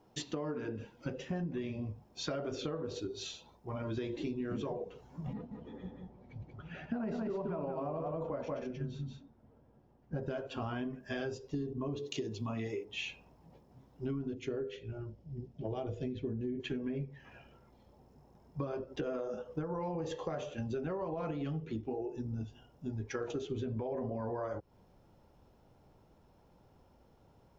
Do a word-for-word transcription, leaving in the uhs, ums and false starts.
started attending Sabbath services when I was eighteen years old. And I still had a lot of questions at that time, as did most kids my age. New in the church, you know, a lot of things were new to me. But uh, there were always questions, and there were a lot of young people in the in the church. This was in Baltimore, where I